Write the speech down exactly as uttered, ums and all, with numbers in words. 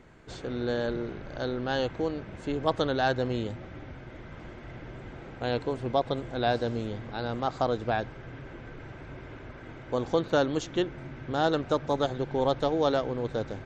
ما يكون في بطن الآدمية، ما يكون في بطن الآدمية على ما خرج بعد. والخنثى المشكل ما لم تتضح ذكورته ولا أنوثته.